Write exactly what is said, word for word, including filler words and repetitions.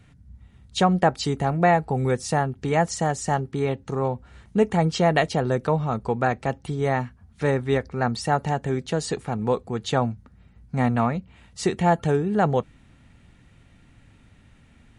Trong tạp chí tháng ba của Nguyệt San Piazza San Pietro, Đức Thánh Cha đã trả lời câu hỏi của bà Katia về việc làm sao tha thứ cho sự phản bội của chồng. Ngài nói, sự tha thứ là một